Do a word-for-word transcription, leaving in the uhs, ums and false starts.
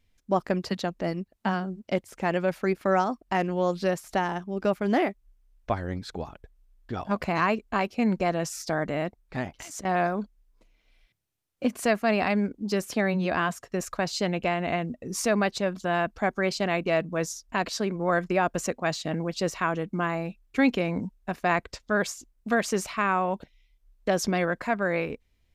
welcome to jump in. Um, it's kind of a free for all, and we'll just uh, we'll go from there. Firing squad, go. Okay, I I can get us started. Okay. So it's so funny. I'm just hearing you ask this question again, and so much of the preparation I did was actually more of the opposite question, which is how did my drinking affect versus versus how does my recovery